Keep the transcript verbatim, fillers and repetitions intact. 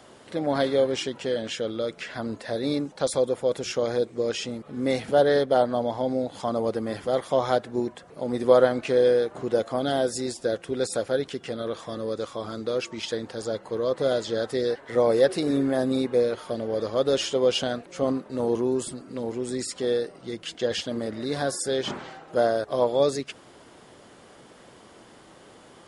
مهیا بشه که انشالله کمترین تصادفات شاهد باشیم. محور برنامه هامون خانواده محور خواهد بود. امیدوارم که کودکان عزیز در طول سفری که کنار خانواده خواهند داشت بیشترین تذکرات از جهت رعایت ایمنی به خانواده ها داشته باشند، چون نوروز نوروزی است که یک جشن ملی هستش و آغازی